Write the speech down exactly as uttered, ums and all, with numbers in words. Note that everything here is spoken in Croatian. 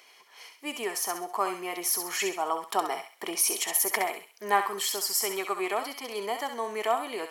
Vidio sam u kojoj mjeri su uživala u tome, prisjeća se Gray. Nakon što su se njegovi roditelji nedavno umirovili od